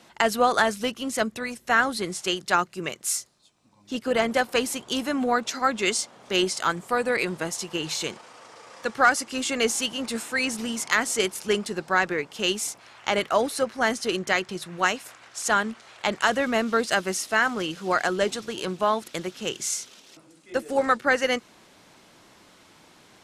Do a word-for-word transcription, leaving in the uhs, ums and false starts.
as well as leaking some three thousand state documents. He could end up facing even more charges based on further investigation. The prosecution is seeking to freeze Lee's assets linked to the bribery case, and it also plans to indict his wife, son, and other members of his family who are allegedly involved in the case. The former president